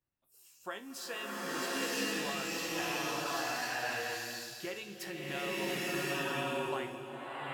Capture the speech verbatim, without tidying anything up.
Friendsend was pitched to us as getting to know, like,